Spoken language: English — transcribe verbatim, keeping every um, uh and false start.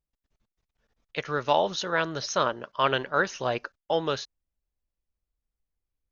It revolves around the Sun on an Earth-like, almost